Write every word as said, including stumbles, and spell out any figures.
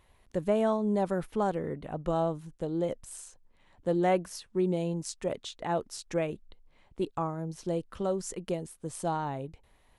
The veil never fluttered above the lips. The legs remained stretched out straight. The arms lay close against the side.